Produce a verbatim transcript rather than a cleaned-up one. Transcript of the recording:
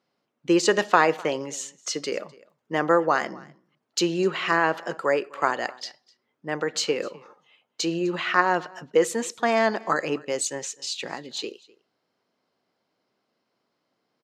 These are the five things to do. Number one, do you have a great product? Number two, do you have a business plan or a business strategy?